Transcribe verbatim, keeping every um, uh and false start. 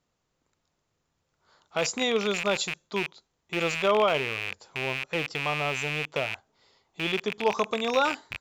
а с ней уже значит тут и разговаривает вон этим она занята или ты плохо поняла